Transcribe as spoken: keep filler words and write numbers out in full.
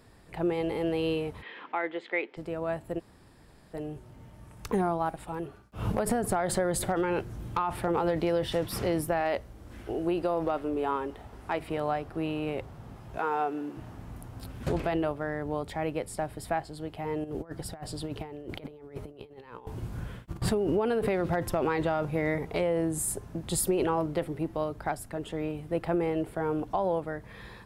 Come in and they are just great to deal with, and, and they're a lot of fun. What sets our service department off from other dealerships is that we go above and beyond. I feel like we um, will bend over, we'll try to get stuff as fast as we can, work as fast as we can, getting everything in and out. So one of the favorite parts about my job here is just meeting all the different people across the country. They come in from all over.